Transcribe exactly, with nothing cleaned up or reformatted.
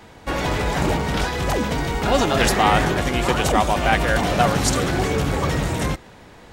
That was another spot. I think he could just drop off back here, but that works too.